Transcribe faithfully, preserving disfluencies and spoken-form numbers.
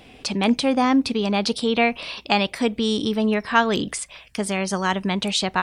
to mentor them, to be an educator, and it could be even your colleagues, because there's a lot of mentorship